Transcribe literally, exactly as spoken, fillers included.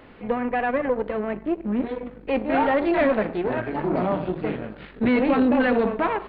Don Carabello que tengo aquí, oui. Et puis là, il est reparti. Mais quand vous ne l'avez pas,